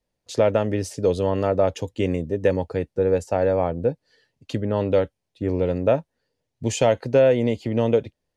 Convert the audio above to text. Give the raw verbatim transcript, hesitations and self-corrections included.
sanatçılardan birisiydi. O zamanlar daha çok yeniydi. Demo kayıtları vesaire vardı. iki bin on dört yıllarında. Bu şarkı da yine iki bin on dört